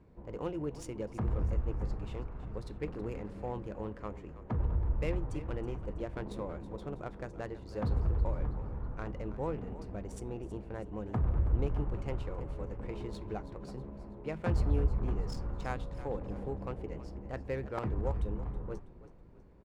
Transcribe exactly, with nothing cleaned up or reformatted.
that the only way to save their people from ethnic persecution was to break away and form their own country. Buried deep underneath the Biafran soil was one of Africa's largest reserves of crude oil, and emboldened by the seemingly infinite money making potential for the precious black toxin, Biafran's new leaders charged forward in full confidence that very ground they walked on was